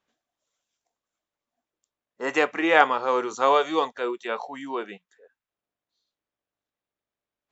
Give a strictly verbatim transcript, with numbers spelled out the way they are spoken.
Я тебе прямо говорю, с головенкой у тебя хуевенькая.